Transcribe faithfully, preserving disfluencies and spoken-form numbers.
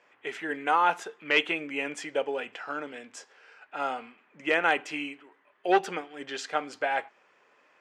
if you're not making the N C double A tournament, um, the N I T ultimately just comes back